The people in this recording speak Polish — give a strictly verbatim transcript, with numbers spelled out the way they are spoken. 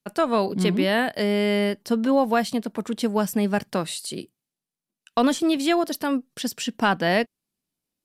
atował u ciebie, y, to było właśnie to poczucie własnej wartości. Ono się nie wzięło też tam przez przypadek.